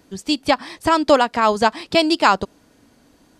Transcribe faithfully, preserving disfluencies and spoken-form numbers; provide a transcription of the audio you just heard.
Giustizia Santo La Causa, che ha indicato